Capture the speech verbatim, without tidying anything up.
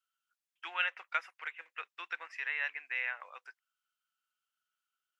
Tú en estos casos, por ejemplo, ¿tú te consideras alguien de autoestima?